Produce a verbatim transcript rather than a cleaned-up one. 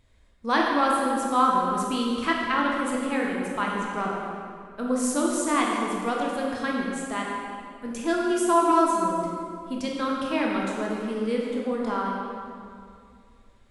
Like Rosalind's father was being kept out of his inheritance by his brother, and was so sad at his brother's unkindness that, until he saw Rosalind, he did not care much whether he lived or died.